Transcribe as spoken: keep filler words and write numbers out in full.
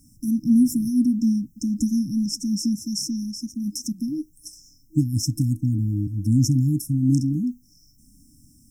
En, en hoe verhouden die, die drie anesthesiegassen zich nou tot elkaar? Ja, als je kijkt naar de duurzaamheid van de middelen,